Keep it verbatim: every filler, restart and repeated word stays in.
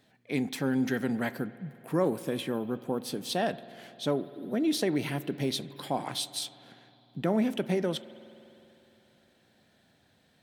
in turn driven record growth, as your reports have said. So when you say we have to pay some costs, don't we have to pay those